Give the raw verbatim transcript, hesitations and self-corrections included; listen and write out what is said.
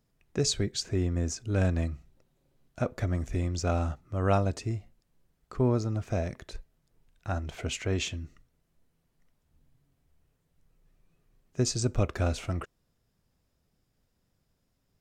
This week's theme is learning. Upcoming themes are morality, cause and effect, and frustration. This is a podcast from